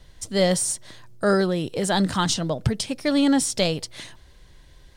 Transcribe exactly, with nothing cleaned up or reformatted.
this early is unconscionable, particularly in a state